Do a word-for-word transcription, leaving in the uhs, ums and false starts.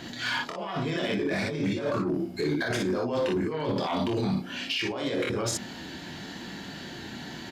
طبعا هنا ان الاهالي بياكلوا الاكل دوت وبيقعد عندهم شويه كده بس